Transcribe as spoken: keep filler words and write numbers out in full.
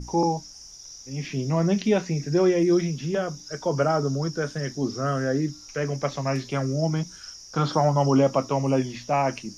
ficou... Enfim, não é nem que assim, entendeu? E aí hoje em dia é cobrado muito essa reclusão, e aí pega um personagem que é um homem, transforma numa mulher para ter uma mulher de destaque,